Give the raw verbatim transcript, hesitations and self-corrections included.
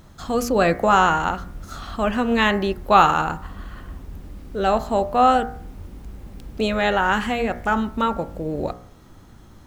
เขาสวยกว่าเขาทำงานดีกว่าแล้วเขาก็มีเวลาให้กับตั้มมากกว่ากูอะ